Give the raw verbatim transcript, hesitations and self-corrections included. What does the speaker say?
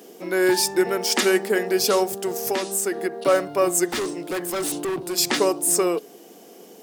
Ich nehm den Strick, häng dich auf, du Fotze. Gib ein paar Sekunden, Black, weißt du, ich kotze.